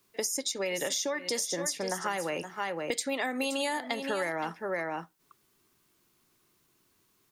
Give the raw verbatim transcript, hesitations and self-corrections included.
is situated a short distance from the highway between Armenia and Pereira.